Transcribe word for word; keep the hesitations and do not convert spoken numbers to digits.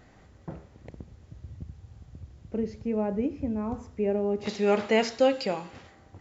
прыжки воды финал с первого четвертое в токио